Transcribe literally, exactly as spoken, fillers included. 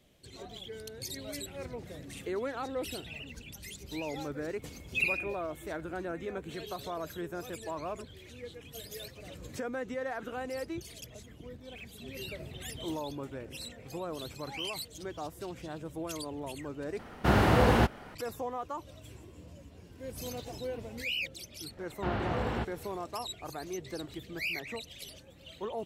هذيك ايوين ارلوكان. ايوين ارلوكان. اللهم بارك تبارك الله. السي عبد الغني راه ديما كيجيب طفرات في لي زانسيباغابل. الثمن ديالها عبد الغني هادي اللهم بارك زويونه تبارك الله. ميطاسيون شي حاجه زويونه اللهم بارك. بيرسوناطا بيرسوناطا خويا أربعمية. البيرسوناطا البيرسوناطا أربعمية درهم كيف ما سمعتوا.